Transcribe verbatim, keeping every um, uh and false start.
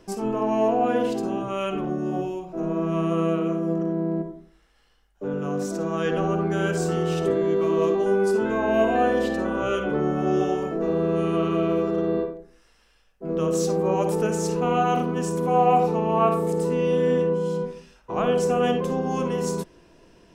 leuchten, o Herr. Lass dein Angesicht über uns leuchten, o Herr. Das Wort des Herrn ist wahrhaftig, all sein Tun ist